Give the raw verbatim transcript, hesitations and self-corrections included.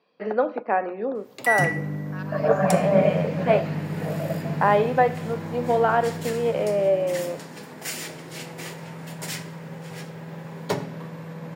eles não ficarem juntos, sabe? É, tem. Aí vai desenrolar assim, é...